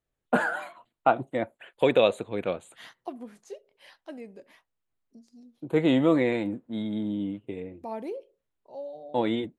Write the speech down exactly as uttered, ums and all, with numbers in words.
아니야. 거의 다 왔어, 거의 다 왔어. 아 뭐지? 아니 근데 이 되게 유명해 이 이게. 말이? 어. 어 이